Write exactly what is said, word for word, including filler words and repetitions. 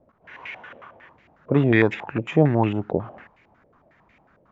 привет включи музыку